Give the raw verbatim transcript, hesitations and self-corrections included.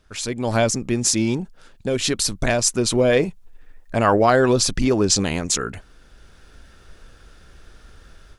Our signal hasn't been seen, no ships have passed this way, and our wireless appeal isn't answered.